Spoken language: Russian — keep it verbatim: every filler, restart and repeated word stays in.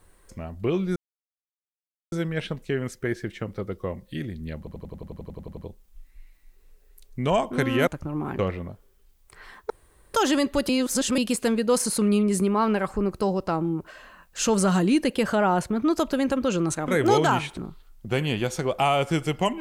был ли замешан Кевин Спейси в чем-то таком или не был. Но кар'єра ну, теж. Тож він потім якісь там відоси сумнівні знімав на рахунок того, там, що взагалі таке харасмент. Ну, тобто він там теж насправді. Ну, так. Да. Да ні, я согласен. А ти, ти пам'ятаєш?